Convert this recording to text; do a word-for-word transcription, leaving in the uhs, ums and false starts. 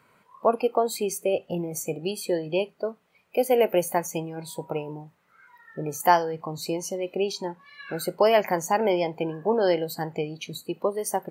porque consiste en el servicio directo que se le presta al Señor Supremo. El estado de conciencia de Krishna no se puede alcanzar mediante ninguno de los antedichos tipos de sacrificio.